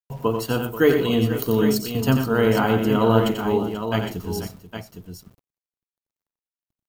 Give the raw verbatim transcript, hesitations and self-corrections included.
books have greatly influenced contemporary ideological activism.